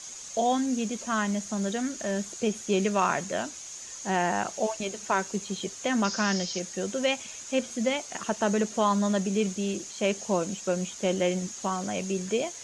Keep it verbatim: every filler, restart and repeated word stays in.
on yedi tane sanırım, eee, spesiyeli vardı. Eee, on yedi farklı çeşitte makarna şey yapıyordu ve hepsi de hatta böyle puanlanabilir bir şey koymuş, böyle müşterilerin puanlayabildiği.